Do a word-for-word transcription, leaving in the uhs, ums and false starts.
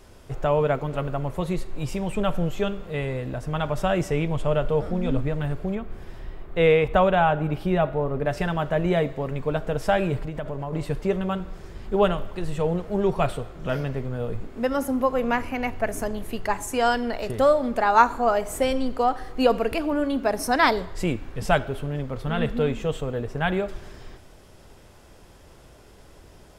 esta obra contra Metamorfosis. Hicimos una función eh, la semana pasada y seguimos ahora todo junio, los viernes de junio. Eh, esta obra dirigida por Graciana Matalía y por Nicolás Terzaghi, escrita por Mauricio Stirnemann. Y bueno, qué sé yo, un, un lujazo realmente que me doy. Vemos un poco imágenes, personificación, sí. eh, todo un trabajo escénico, digo, porque es un unipersonal. Sí, exacto, es un unipersonal, uh-huh. Estoy yo sobre el escenario.